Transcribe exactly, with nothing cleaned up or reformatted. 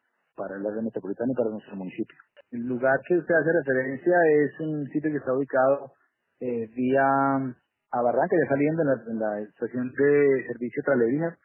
para el área metropolitana y para nuestro municipio. El lugar que usted hace referencia es un sitio que está ubicado eh, vía a Barranca, ya saliendo en la, en la estación de servicio Tralebrija,